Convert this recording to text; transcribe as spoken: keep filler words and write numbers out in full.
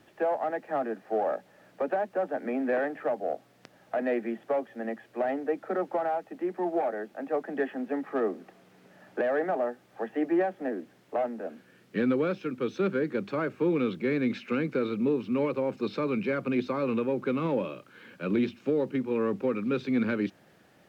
still unaccounted for, but that doesn't mean they're in trouble. A Navy spokesman explained they could have gone out to deeper waters until conditions improved. Larry Miller for C B S News, London. In the Western Pacific, a typhoon is gaining strength as it moves north off the southern Japanese island of Okinawa. At least four people are reported missing in heavy